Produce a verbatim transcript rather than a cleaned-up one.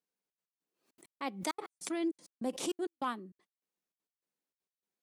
At that sprint, McEwen won.